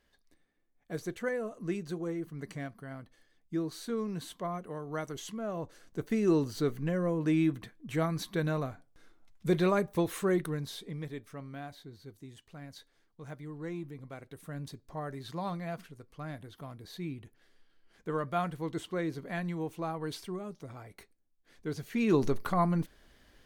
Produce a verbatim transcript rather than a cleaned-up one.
As the trail leads away from the campground, you'll soon spot, or rather smell, the fields of narrow-leaved Johnstonella. The delightful fragrance emitted from masses of these plants will have you raving about it to friends at parties long after the plant has gone to seed. There are bountiful displays of annual flowers throughout the hike. There's a field of common